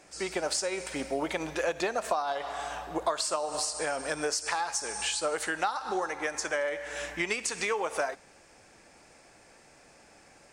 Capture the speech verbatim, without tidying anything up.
Speaking of saved people, we can identify ourselves um, in this passage. So if you're not born again today, you need to deal with that.